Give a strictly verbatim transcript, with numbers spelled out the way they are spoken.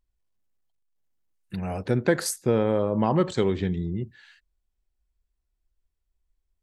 Ten text máme přeložený.